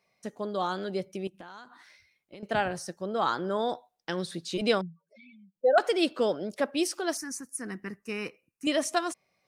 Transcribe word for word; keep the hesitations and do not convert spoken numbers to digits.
Secondo anno di attività, entrare al secondo anno è un suicidio. Però ti dico, mhmm, capisco la sensazione perché ti restava